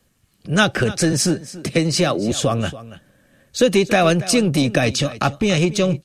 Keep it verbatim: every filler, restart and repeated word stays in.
那可真是天下无双啊！所以伫台湾政治界像阿扁迄种